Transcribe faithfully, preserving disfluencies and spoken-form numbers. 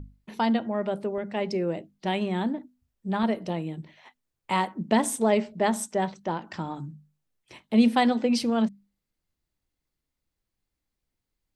find out more about the work I do at Diane, not at Diane, at best life best death dot com. Any final things you want to